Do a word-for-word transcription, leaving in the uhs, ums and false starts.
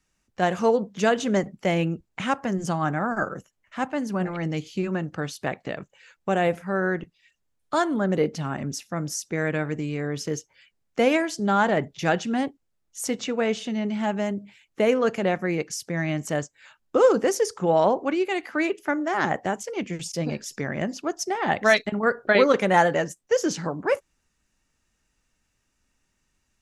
that whole judgment thing happens on earth, happens when we're in the human perspective. What I've heard unlimited times from Spirit over the years is there's not a judgment situation in heaven. They look at every experience as, ooh, this is cool. What are you going to create from that? That's an interesting experience. What's next? Right. And we're, right. we're looking at it as, this is horrific.